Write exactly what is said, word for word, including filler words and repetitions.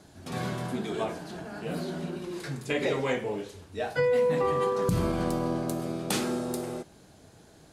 We do it. Yes. Take okay. it away, boys. Yeah.